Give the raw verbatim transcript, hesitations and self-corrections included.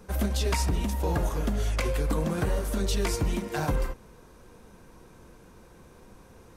Eventjes niet volgen, ik kom er eventjes niet uit.